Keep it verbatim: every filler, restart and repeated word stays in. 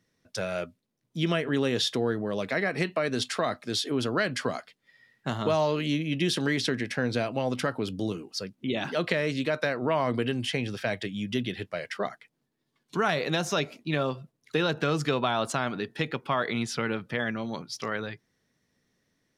uh, you might relay a story where like, I got hit by this truck. This, it was a red truck. Uh-huh. Well, you, you do some research. It turns out, well, the truck was blue. It's like, yeah, okay, you got that wrong, but it didn't change the fact that you did get hit by a truck. Right. And that's like, you know, they let those go by all the time, but they pick apart any sort of paranormal story. Like,